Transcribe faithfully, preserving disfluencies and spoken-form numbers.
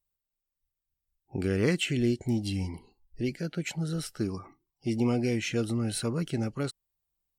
Горячий летний день. Река точно застыла. Изнемогающие от зноя собаки напрасно